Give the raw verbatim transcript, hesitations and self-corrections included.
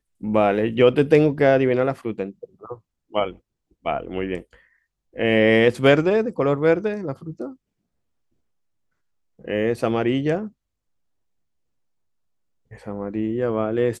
Vale, yo te tengo que adivinar la fruta, entonces, ¿no? Vale, vale, muy bien. Eh, ¿es verde, de color verde la fruta? ¿Es amarilla? Es amarilla, vale.